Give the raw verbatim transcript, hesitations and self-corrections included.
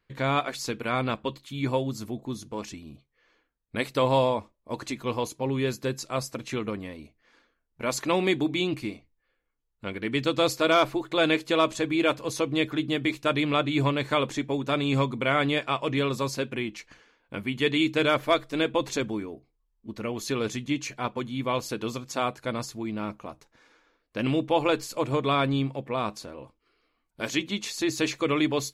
Čeká, až se brána pod tíhou zvuku zboří. Nech toho, okřikl ho spolujezdec a strčil do něj. Prasknou mi bubínky. A kdyby to ta stará fuchtle nechtěla přebírat osobně, klidně bych tady mladýho nechal připoutanýho k bráně a odjel zase pryč. Vidět jí teda fakt nepotřebuju. Utrousil řidič a podíval se do zrcátka na svůj náklad. Ten mu pohled s odhodláním oplácel. Řidič si se škodolibostí